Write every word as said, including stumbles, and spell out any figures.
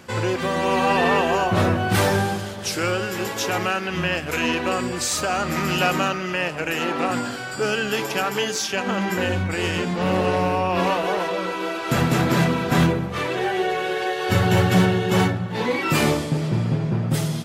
Çöl mehriban, senle mehriban, ülkemiz şan mehriban.